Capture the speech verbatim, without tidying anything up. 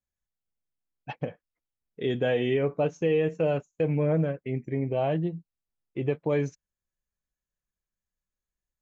E daí eu passei essa semana em Trindade e depois